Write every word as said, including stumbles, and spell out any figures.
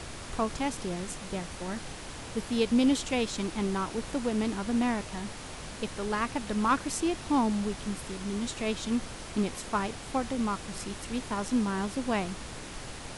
Protest is, therefore, with the administration and not with the women of America. If the lack of democracy at home weakens the administration in its fight for democracy three thousand miles away,